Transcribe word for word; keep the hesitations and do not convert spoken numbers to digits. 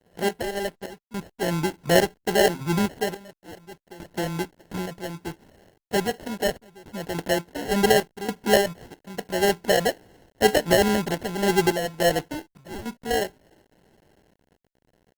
ప్రయత్నించండి. డైరెక్ట్గా గిరీష్ గారు చేయండి ఉన్నటువంటి సజెషన్ చేసినటువంటి ప్రయత్నం. ఇందులో ట్రూత్ ల్యాబ్ అంటే ప్రైవేట్ ల్యాబ్ అయితే గవర్నమెంట్ రికగ్నైజ్డ్ ల్యాబ్ కాబట్టి